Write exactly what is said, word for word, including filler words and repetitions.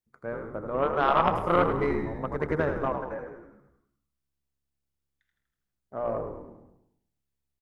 فاهم؟ فاللي هو انا راح اتفرج ليه؟ هما كده كده هيطلعوا قدام. اه